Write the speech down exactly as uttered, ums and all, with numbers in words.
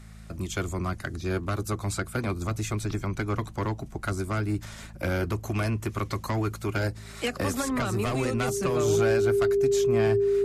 Dni Czerwonaka, gdzie bardzo konsekwentnie od dwa tysiące dziewiątego rok po roku pokazywali e, dokumenty, protokoły, które e, wskazywały na to, że, że faktycznie